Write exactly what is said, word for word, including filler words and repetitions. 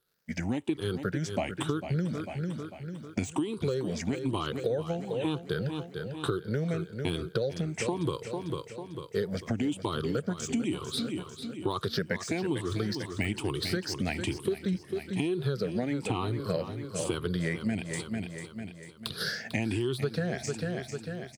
Directed and produced by Kurt Newman. The screenplay was written by Orville Hampton, Kurt Newman, and Dalton Trumbo. It was produced by Lippert Studios. Rocket Ship X M was released May twenty-sixth, nineteen fifty, and has a running time of seventy-eight minutes. And here's the cast.